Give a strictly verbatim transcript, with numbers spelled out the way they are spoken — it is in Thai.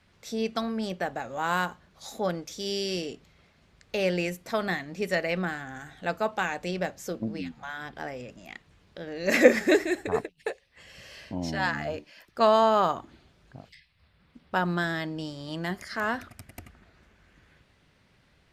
ที่ต้องมีแต่แบบว่าคนที่เอลิสเท่านั้นที่จะได้มาแล้วก็ปาร์ตี้แบบสุดอืเหวี่ยงมมากอะไรอย่างเงี้ยเออ ครับอืใช่มก็ครับประมาณนี้นะคะ